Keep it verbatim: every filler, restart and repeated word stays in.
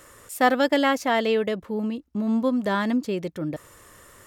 സർവകലാശാലയുടെ ഭൂമി മുമ്പും ദാനം ചെയ്തിട്ടുണ്ട്